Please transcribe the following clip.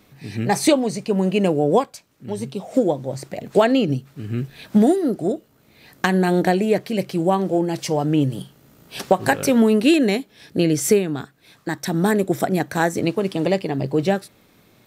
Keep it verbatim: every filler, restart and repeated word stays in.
Mm-hmm. Na sio muziki mwingine wowote, muziki mm-hmm. huu wa gospel. Kwa nini? Mm-hmm. Mungu anaangalia kile kiwango unachoamini. Wakati yeah. mwingine nilisema natamani kufanya kazi, nilikuwa nikiangalia kina Michael Jackson